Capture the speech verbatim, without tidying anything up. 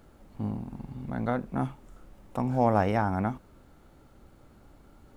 อืมมันก็เนาะต้องโฮหลายอย่างอะเนาะ